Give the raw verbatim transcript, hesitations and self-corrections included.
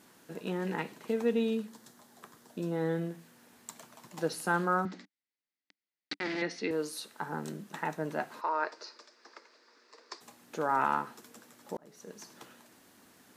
an activity in the summer, and this is um, happens at hot, dry places.